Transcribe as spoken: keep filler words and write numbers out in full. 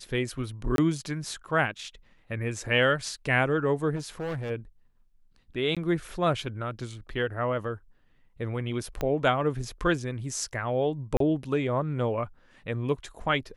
His face was bruised and scratched, and his hair scattered over his forehead. The angry flush had not disappeared, however, and when he was pulled out of his prison he scowled boldly on Noah and looked quite